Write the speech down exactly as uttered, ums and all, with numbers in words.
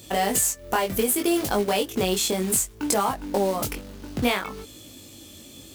us by visiting awake nations dot org. Now,